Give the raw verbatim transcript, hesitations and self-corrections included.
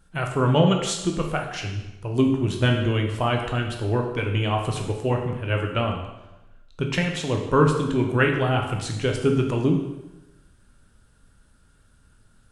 After a moment's stupefaction, the loot was then doing five times the work that any officer before him had ever done. The Chancellor burst into a great laugh and suggested that the loot